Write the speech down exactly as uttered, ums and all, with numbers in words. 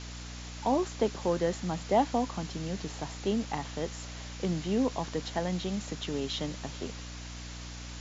All stakeholders must therefore continue to sustain efforts in view of the challenging situation ahead.